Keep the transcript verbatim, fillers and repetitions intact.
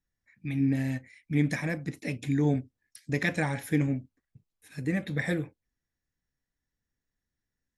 من من امتحانات بتتأجل لهم، دكاترة عارفينهم، فالدنيا بتبقى حلوة.